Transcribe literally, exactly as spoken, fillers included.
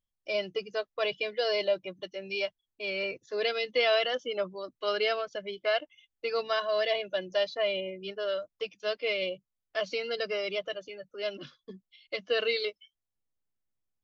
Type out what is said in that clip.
en TikTok, por ejemplo, de lo que pretendía. Eh, seguramente ahora, si nos po- podríamos a fijar, tengo más horas en pantalla eh, viendo TikTok que haciendo lo que debería estar haciendo estudiando. Es terrible.